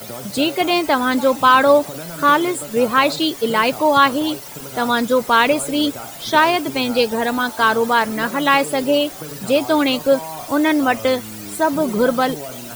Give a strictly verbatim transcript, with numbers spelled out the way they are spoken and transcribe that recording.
जेकॾहिं तव्हांजो पाड़ो ख़ालिस रिहाइशी इलाइक़ो आहे, तव्हांजो पाड़ेसरी शायदि पंहिंजे घर मां कारोबार न हलाए सघे, जेतोणीकि उन्हनि वटि सभु घुर्बल